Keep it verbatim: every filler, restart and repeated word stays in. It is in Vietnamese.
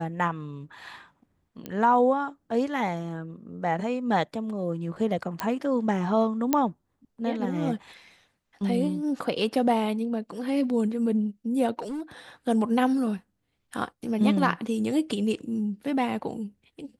bà nằm lâu á, ý là bà thấy mệt trong người nhiều khi lại còn thấy thương bà hơn đúng không? Dạ Nên đúng là rồi, ừ, thấy khỏe cho bà nhưng mà cũng thấy buồn cho mình. Giờ cũng gần một năm rồi. Đó, nhưng mà nhắc ừ, lại thì những cái kỷ niệm với bà cũng